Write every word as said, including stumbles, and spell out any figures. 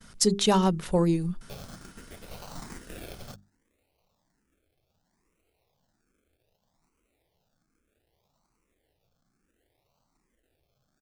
It's a job for you.